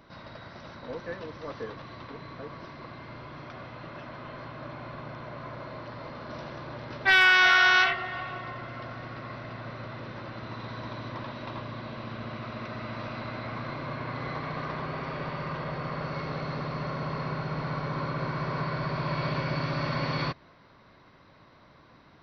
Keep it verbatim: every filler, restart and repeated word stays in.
OK， 我知道这个。